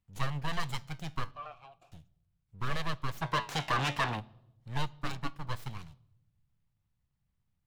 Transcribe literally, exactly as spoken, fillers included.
ଯାନବାହନ ଯେତିକି ପେଟ୍ରୋଲ ହେଉଛି, ବେଳରେ ପଶୁପକ୍ଷୀ କାନି କାନି ଲୋପ ପାଇବାକୁ ବସିଲେଣି।